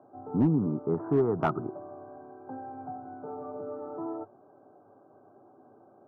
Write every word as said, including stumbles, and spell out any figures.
ミニミ エスエーダブリュー